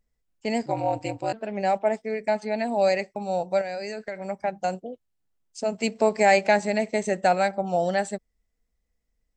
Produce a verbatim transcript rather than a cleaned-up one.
¿Tienes como tiempo determinado para escribir canciones o eres como, bueno, he oído que algunos cantantes son tipo que hay canciones que se tardan como una semana?